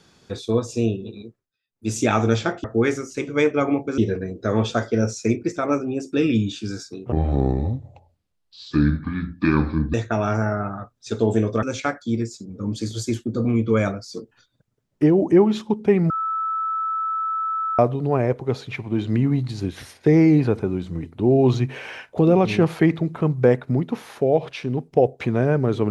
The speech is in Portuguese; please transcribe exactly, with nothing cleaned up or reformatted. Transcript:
Eu sou, assim, viciado na Shakira. Coisa, sempre vai entrar alguma coisa, né? Então, a Shakira sempre está nas minhas playlists, assim. Aham. Sempre tento intercalar, se eu tô ouvindo outra da Shakira, assim. Então, não sei se você escuta muito ela, assim. Eu, eu escutei muito numa época assim, tipo dois mil e dezesseis até dois mil e doze, quando ela tinha Uhum. feito um comeback muito forte no pop, né? Mais ou